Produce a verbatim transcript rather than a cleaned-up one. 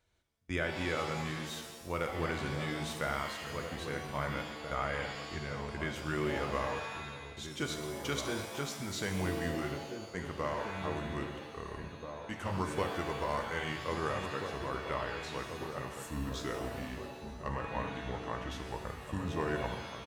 the idea of a news, what what is a news fast, like you say, a climate diet, you know, it is really about, just just as just in the same way we would think about how we would um, become reflective about any other aspects of our diets, like what kind of foods that we eat. I might want to be more conscious of what kind of foods are you